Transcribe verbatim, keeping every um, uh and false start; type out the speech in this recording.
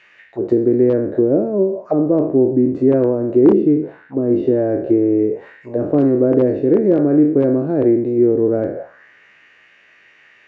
kutembelea mke wao ambapo binti yao angeishi maisha yake. Inafanywa baada ya sherehe ya malipo ya mahari, ndiyo ruraya.